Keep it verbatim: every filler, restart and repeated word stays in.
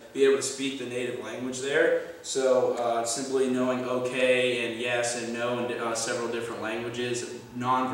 be able to speak the native language there. So uh, simply knowing okay and yes and no in uh, several different languages, non